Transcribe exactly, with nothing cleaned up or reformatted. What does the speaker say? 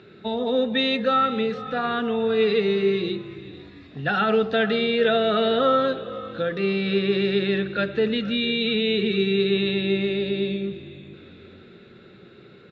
بیگامستانوئے لارو تډیر کډیر قتل دی